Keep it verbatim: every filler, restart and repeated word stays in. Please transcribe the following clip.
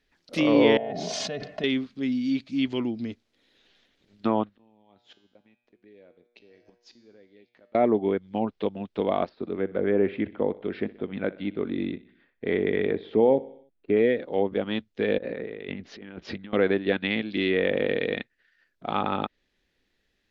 oh. sette i, i, i volumi. No, no, assolutamente Bea, perché considera che il catalogo è molto molto vasto, dovrebbe avere circa ottocentomila titoli, e so che ovviamente eh, insieme al Signore degli Anelli e a